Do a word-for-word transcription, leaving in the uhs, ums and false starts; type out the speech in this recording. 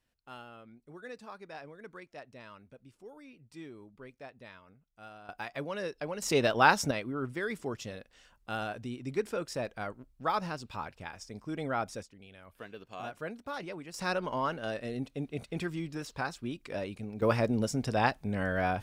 Um, we're going to talk about, and we're going to break that down. But before we do break that down, uh, I want to I want to say that last night we were very fortunate. Uh, the the good folks at uh, Rob has a podcast, including Rob Cesternino, friend of the pod. Uh, friend of the pod, yeah. We just had him on uh, and in, in, interviewed this past week. Uh, you can go ahead and listen to that in our uh,